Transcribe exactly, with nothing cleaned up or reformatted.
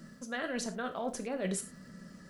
His manners have not altogether dis-